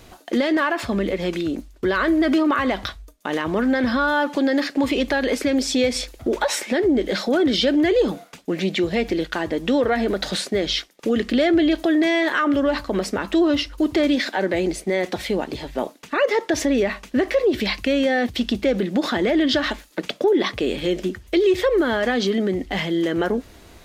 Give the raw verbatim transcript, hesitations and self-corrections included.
لا نعرفهم الإرهابيين ولا عندنا بهم علاقة، وعلى عمرنا نهار كنا نخدموا في إطار الإسلام السياسي، وأصلا الإخوان جبنا ليهم، والفيديوهات اللي قاعدة تدور راهي ما تخصناش، والكلام اللي قلناه اعملوا روحكم ما سمعتوهش، وتاريخ أربعين سنة طفيوا عليها الضوء. عاد هالتصريح ذكرني في حكاية في كتاب البخلاء للجحر، تقول الحكاية هذه اللي ثم راجل من أهل مرو